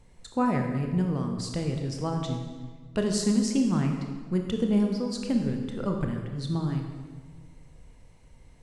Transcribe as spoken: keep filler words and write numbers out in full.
Squire made no long stay at his lodging, but as soon as he might, went to the damsel's kindred to open out his mind.